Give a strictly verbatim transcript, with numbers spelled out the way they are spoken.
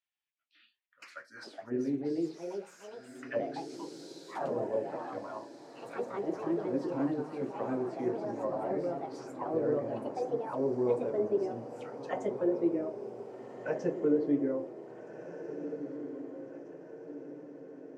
Goes like this. Release. Release. Exhale. Open your mouth. This time to try with tears in your eyes. There again. Our world that we listen. That's it for this video. That's it for this video.